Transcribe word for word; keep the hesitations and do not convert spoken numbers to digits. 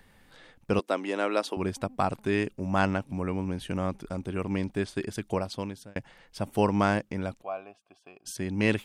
pero también habla sobre esta parte humana, como lo hemos mencionado anteriormente, ese, ese corazón, esa, esa forma en la cual este, se, se emerge